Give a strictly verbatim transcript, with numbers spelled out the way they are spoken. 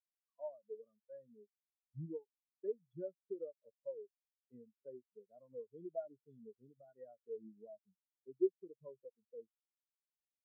hard, but what I'm saying is, you will. They just put up a post in Facebook. I don't know if anybody's seen this. Anybody out there who's watching? They just put a post up in Facebook.